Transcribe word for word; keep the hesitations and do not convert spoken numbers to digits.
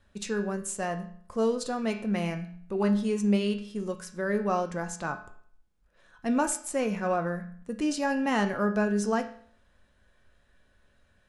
teacher once said, "Clothes don't make the man, but when he is made, he looks very well dressed up." I must say, however, that these young men are about as like